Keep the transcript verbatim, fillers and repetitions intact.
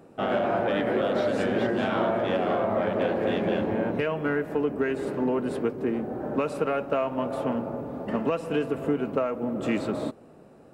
Pray for us sinners now and at the hour of our death. Amen. Hail Mary, full of grace, the Lord is with thee. Blessed art thou amongst women, and blessed is the fruit of thy womb, Jesus.